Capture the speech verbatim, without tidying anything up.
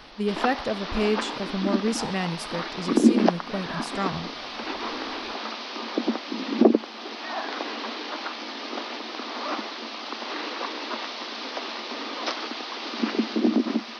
The effect of a page of a more recent manuscript is exceedingly quaint and strong.